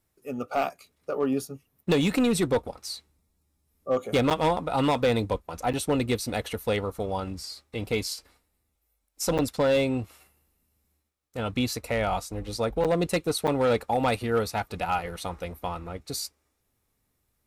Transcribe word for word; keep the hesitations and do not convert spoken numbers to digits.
in the pack that we're using? No, you can use your book ones. Okay. Yeah, I'm not, I'm not banning book ones. I just want to give some extra flavorful ones in case someone's playing, you know, Beasts of Chaos, and they're just like, well, let me take this one where like all my heroes have to die or something fun. Like, just